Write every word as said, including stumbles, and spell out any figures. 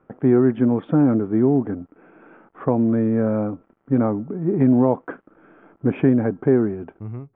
the original sound of the organ from the, uh, you know, in rock Machine Head period. Mm-hmm.